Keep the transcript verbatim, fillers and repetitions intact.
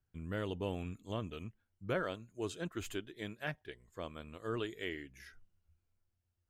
In Marylebone, London, Barron was interested in acting from an early age.